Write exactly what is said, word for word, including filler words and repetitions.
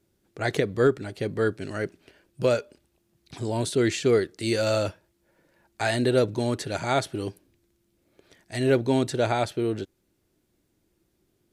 But I kept burping, I kept burping, right? But long story short, the uh, I ended up going to the hospital. I ended up going to the hospital to